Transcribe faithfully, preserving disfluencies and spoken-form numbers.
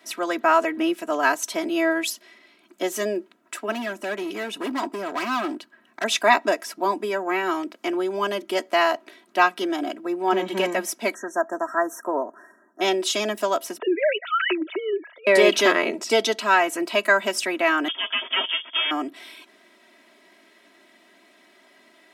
It's really bothered me for the last ten years, is in twenty or thirty years, we won't be around. Our scrapbooks won't be around, and we want to get that documented. We wanted mm-hmm. to get those pictures up to the high school. And Shannon Phillips has been very kind, too. Very digi- kind. Digitize and take our history down.